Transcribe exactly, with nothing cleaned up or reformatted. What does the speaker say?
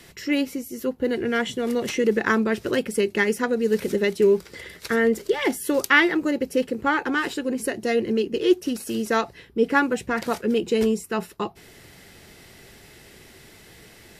Tracy's is Open International. I'm not sure about Amber's, but like I said, guys, have a wee look at the video. And yes, yeah, so I am going to be taking part. I'm actually going to sit down and make the A T Cs up, make Amber's pack up, and make Jenny's stuff up.